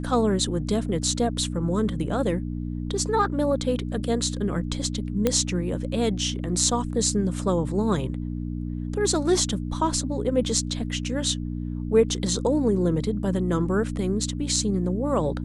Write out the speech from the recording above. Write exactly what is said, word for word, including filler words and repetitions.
colors with definite steps from one to the other, does not militate against an artistic mystery of edge and softness in the flow of line. There is a list of possible images' textures, which is only limited by the number of things to be seen in the world.